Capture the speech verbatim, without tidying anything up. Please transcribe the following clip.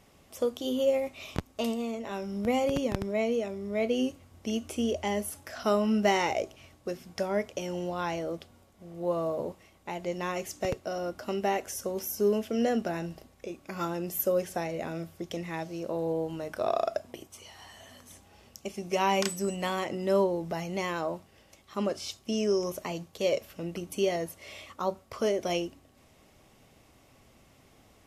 Toki here, and I'm ready, I'm ready, I'm ready. B T S comeback with Dark and Wild. Whoa, I did not expect a comeback so soon from them, but I'm I'm so excited. I'm freaking happy. Oh my god, B T S. If you guys do not know by now how much feels I get from B T S, I'll put like